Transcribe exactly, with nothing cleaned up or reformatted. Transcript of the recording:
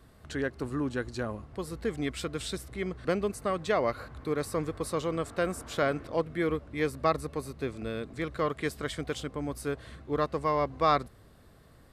Czy jak to w ludziach działa? Pozytywnie, przede wszystkim będąc na oddziałach, które są wyposażone w ten sprzęt, odbiór jest bardzo pozytywny. Wielka Orkiestra Świątecznej Pomocy uratowała bardzo